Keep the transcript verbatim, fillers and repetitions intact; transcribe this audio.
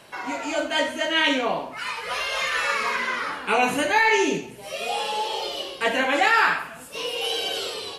Io, io dal zenaio! A l'escenari? Sí! A treballar?